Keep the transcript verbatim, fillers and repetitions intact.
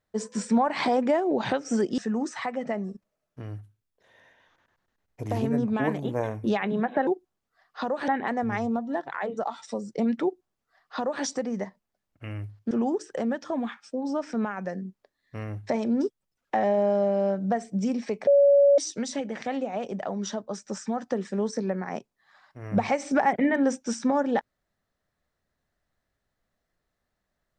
استثمار حاجة وحفظ ايه فلوس حاجة تانية. مم. خلينا فاهمني بمعنى ايه؟ نقول يعني مثلا هروح انا أنا معايا مم. مبلغ عايزة احفظ قيمته، هروح اشتري ده مم. فلوس قيمتها محفوظة في معدن. مم. فاهمني؟ آه بس دي الفكرة. مش مش هيدخل لي عائد او مش هبقى استثمرت الفلوس اللي معايا. مم. بحس بقى ان الاستثمار لا